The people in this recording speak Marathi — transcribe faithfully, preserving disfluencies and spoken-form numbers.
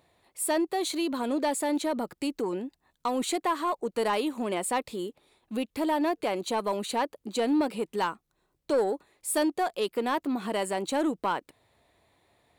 संत श्री भानुदासांच्या भक्तीतून अंशतः उतराई होण्यासाठी विठ्ठलानं त्यांच्या वंशात जन्म घेतला, तो संत एकनाथ महाराजांच्या रूपात.